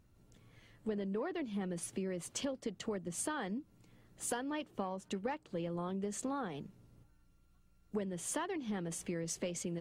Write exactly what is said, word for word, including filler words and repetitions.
When the northern hemisphere is tilted toward the sun, sunlight falls directly along this line. When the southern hemisphere is facing the